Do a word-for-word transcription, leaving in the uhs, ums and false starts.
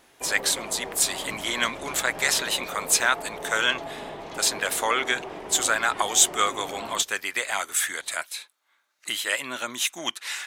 sechsundsiebzig in jenem unvergesslichen Konzert in Köln, das in der Folge zu seiner Ausbürgerung aus der D D R geführt hat. Ich erinnere mich gut,